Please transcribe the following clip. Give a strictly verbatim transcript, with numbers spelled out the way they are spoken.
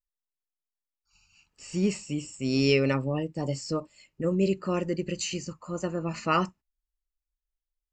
Sì, sì, sì, una volta adesso non mi ricordo di preciso cosa aveva fatto.